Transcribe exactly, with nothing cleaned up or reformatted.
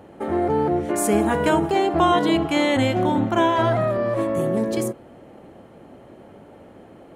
Será que alguém pode querer comprar? Tem antes